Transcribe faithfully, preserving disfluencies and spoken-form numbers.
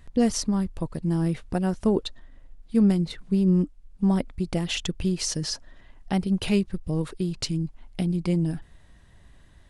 Bless my pocket knife, but I thought you meant we m might be dashed to pieces and incapable of eating any dinner.